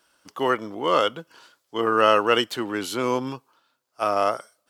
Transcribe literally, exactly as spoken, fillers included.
Gordon Wood, we're uh, ready to resume uh,